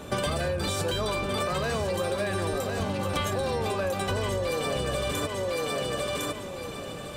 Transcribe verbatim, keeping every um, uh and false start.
Para el señor Tadeo Verbeno.